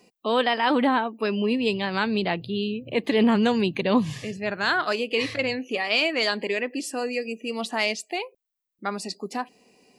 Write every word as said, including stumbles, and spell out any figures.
Hola Laura, pues muy bien, además mira aquí estrenando micro. Es verdad, oye, qué diferencia, ¿eh? Del anterior episodio que hicimos a este. Vamos a escuchar.